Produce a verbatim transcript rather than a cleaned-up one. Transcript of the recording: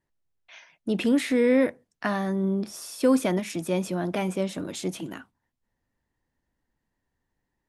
你平时嗯休闲的时间喜欢干些什么事情呢？